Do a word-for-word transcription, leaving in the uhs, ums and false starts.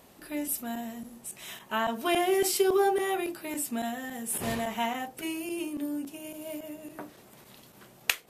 Christmas. I wish you a Merry Christmas and a Happy New Year.